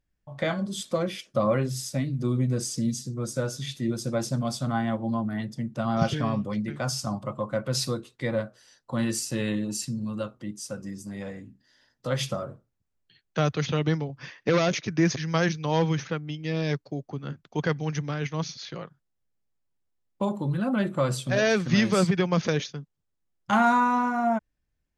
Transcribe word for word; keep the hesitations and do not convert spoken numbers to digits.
Qualquer um dos Toy Stories, sem dúvida, assim, se você assistir, você vai se emocionar em algum momento. Então, eu acho que é uma Sim, boa sim. indicação para qualquer pessoa que queira conhecer esse mundo da Pixar, Disney aí. Toy Story. Tá, tua história é bem bom. Eu acho que desses mais novos, pra mim, é Coco, né? Coco é bom demais, nossa senhora. Pouco, me lembra de qual é esse filme, É que filme é Viva a esse? Vida é uma Festa. Ah!